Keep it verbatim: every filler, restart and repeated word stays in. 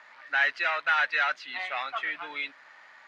来叫大家起床去录音。